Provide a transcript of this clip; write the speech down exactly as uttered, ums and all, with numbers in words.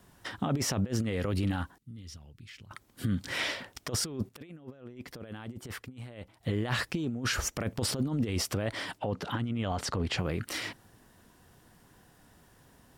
aby sa bez nej rodina nezaobišla. Hm. To sú tri novely, ktoré nájdete v knihe Ľahký muž v predposlednom dejstve od Aniny Lackovičovej.